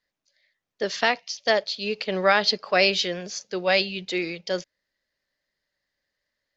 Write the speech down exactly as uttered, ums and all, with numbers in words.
The fact that you can write equations the way you do does